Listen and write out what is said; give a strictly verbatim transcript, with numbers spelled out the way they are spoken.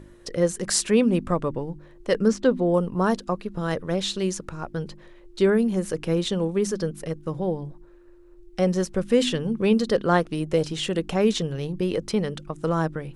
It is extremely probable that Mister Vaughan might occupy Rashleigh's apartment during his occasional residence at the Hall, and his profession rendered it likely that he should occasionally be a tenant of the library.